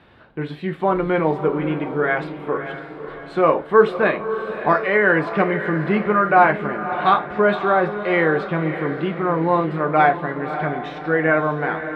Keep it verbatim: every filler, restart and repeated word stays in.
There's a few fundamentals that we need to grasp first. So, first thing, our air is coming from deep in our diaphragm. Hot pressurized air is coming from deep in our lungs and our diaphragm, and it's coming straight out of our mouth.